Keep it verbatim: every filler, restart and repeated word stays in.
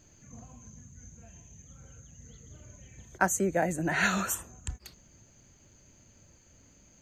I'll see you guys in the house.